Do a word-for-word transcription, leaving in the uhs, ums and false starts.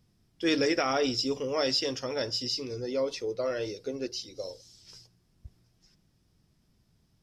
对雷达以及红外线传感器性能的要求当然也跟着提高。